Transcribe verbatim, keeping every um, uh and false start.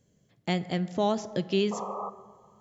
and enforce against